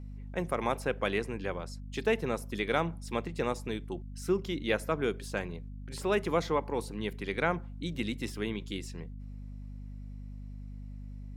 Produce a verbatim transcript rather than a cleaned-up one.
а информация полезна для вас. Читайте нас в Telegram, смотрите нас на YouTube. Ссылки я оставлю в описании. Присылайте ваши вопросы мне в Telegram и делитесь своими кейсами.